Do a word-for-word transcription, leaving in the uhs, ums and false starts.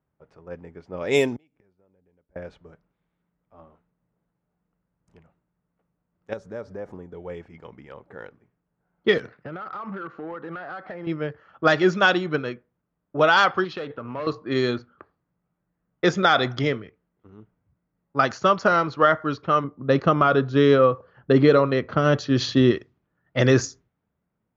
to let niggas know. And Meek has done that in the past, but um, you know, that's that's definitely the wave he gonna be on currently. Yeah, and I, I'm here for it, and I, I can't even like it's not even a. What I appreciate the most is it's not a gimmick. Mm-hmm. Like sometimes rappers come, they come out of jail, they get on their conscious shit, and it's